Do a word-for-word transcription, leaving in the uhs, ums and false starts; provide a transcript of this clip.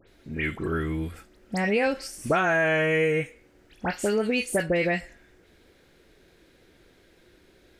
New groove. Adios. Bye. Hasta la vista, baby.